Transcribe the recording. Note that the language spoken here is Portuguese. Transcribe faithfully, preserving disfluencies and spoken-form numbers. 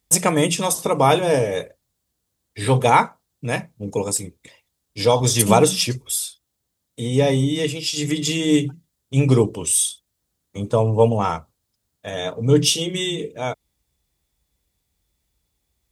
Basicamente, nosso trabalho é jogar, né? Vamos colocar assim, jogos de vários Sim. tipos. E aí a gente divide em grupos. Então, vamos lá. É, o meu time,